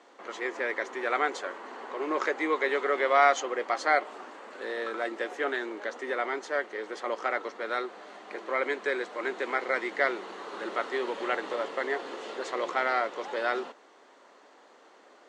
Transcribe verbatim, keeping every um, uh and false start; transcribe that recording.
Presidencia de Castilla-La Mancha, con un objetivo que yo creo que va a sobrepasar eh, la intención en Castilla-La Mancha, que es desalojar a Cospedal, que es probablemente el exponente más radical del Partido Popular en toda España, desalojar a Cospedal.